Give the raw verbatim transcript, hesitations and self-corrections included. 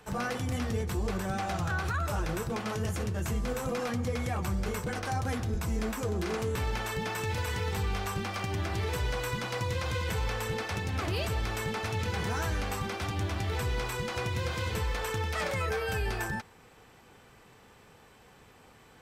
బాయి నెల్లి కూర కాలు కొమ్మల సింత సిగురు అంజయ్య ఉండి పెడతా వైపు తిరుగు